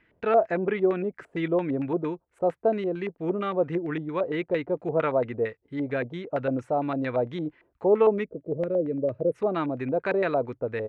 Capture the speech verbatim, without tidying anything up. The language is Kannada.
ಇಂಟ್ರಾಎಂಬ್ರಿಯೋನಿಕ್ ಸೀಲೋಮ್ ಎಂಬುದು ಸಸ್ತನಿಯಲ್ಲಿ ಪೂರ್ಣಾವಧಿ ಉಳಿಯುವ ಏಕೈಕ ಕುಹರವಾಗಿದೆ. ಹೀಗಾಗಿ ಅದನ್ನು ಸಾಮಾನ್ಯವಾಗಿ ಕೋಲೋಮಿಕ್ ಕುಹರ ಎಂಬ ಹ್ರಸ್ವನಾಮದಿಂದ ಕರೆಯಲಾಗುತ್ತದೆ.